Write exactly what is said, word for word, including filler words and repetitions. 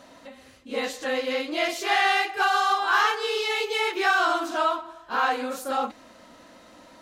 Jeszcze jej nie sieką, ani jej nie wiążą, a już sobie